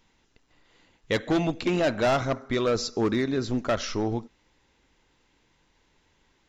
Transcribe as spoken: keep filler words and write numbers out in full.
É como quem agarra pelas orelhas um cachorro